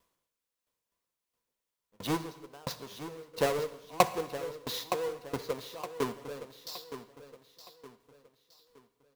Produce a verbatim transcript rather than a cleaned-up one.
Jesus, the master storyteller, often tells the story with some shocking things.